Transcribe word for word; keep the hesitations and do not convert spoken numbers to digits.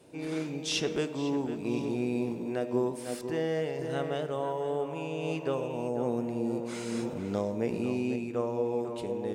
چه بگوییم نگفته همه را میدانی، نامه ای را که